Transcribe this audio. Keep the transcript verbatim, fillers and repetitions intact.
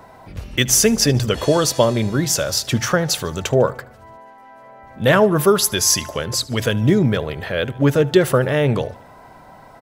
It sinks into the corresponding recess to transfer the torque. Now reverse this sequence with a new milling head with a different angle.